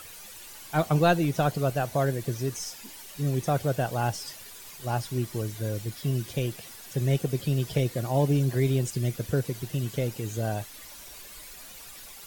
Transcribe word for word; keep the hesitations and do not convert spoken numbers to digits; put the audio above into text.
I'm glad that you talked about that part of it, because it's, you know, we talked about that last last week, was the bikini cake. To make a bikini cake and all the ingredients to make the perfect bikini cake is uh,